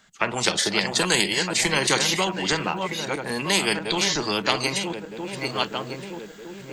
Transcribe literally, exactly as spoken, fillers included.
传统小吃店，真的去那叫七宝古镇吧，嗯，那个都适合当天去的，都适合当天去的。